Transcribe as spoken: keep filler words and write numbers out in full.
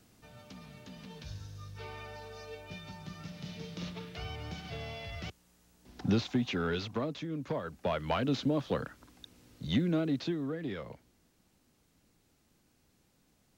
This feature is brought to you in part by Midas Muffler, U ninety-two Radio.